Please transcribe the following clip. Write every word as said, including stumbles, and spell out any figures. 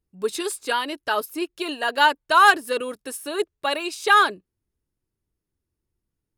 بہٕ چھس چانہ توثیق کہ لگاتار ضرورتہٕ سۭتۍ پریشان۔